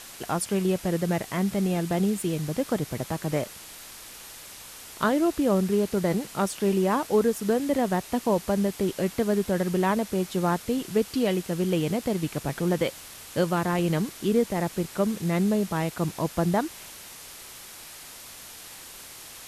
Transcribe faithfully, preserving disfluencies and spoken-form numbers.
ஆஸ்திரேலிய பிரதமர் Anthony Albanese என்பது குறிப்பிடத்தக்கது. ஐரோப்பிய ஒன்றியத்துடன் ஆஸ்திரேலியா ஒரு சுதந்திர வர்த்தக ஒப்பந்தத்தை எட்டுவது தொடர்பிலான பேச்சுவார்த்தை வெற்றியளிக்கவில்லை என தெரிவிக்கப்பட்டுள்ளது. எவ்வாறாயினும் இரு தரப்பிற்கும் நன்மை பயக்கும் ஒப்பந்தம்